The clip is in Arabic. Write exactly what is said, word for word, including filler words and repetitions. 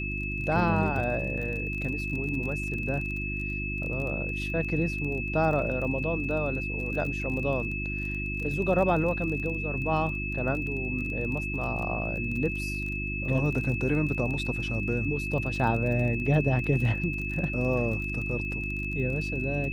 بتاع آه، كان اسمه ايه الممثل ده؟ أنا مش فاكر اسمه، بتاع ر- رمضان ده ولا اسمه، لا مش رمضان. الزوجة الرابعة اللي هو كان متجوز أربعة، كان عنده م- مصنع لبس. اه كان ده كان تقريبا بتاع مصطفى شعبان. مصطفى شعبان، جدع كده انت. اه افتكرته. يا باشا ده